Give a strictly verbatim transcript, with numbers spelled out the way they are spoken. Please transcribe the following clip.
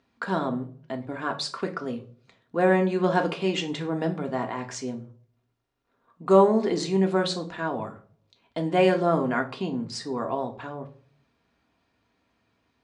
Come, and perhaps quickly, wherein you will have occasion to remember that axiom. Gold is universal power, and they alone are kings who are all powerful.